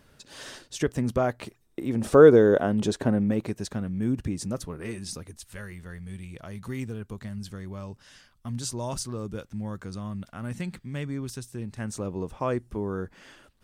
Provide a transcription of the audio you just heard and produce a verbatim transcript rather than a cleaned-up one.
strip things back even further and just kind of make it this kind of mood piece, and that's what it is. Like, it's very, very moody. I agree that it bookends very well. I'm just lost a little bit the more it goes on, and I think maybe it was just the intense level of hype, or